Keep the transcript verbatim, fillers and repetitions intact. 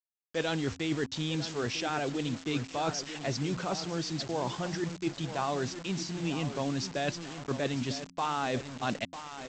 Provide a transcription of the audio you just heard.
Bet on your favorite teams for a shot at winning big bucks, as new customers can score one hundred fifty dollars instantly in bonus bets for betting just five on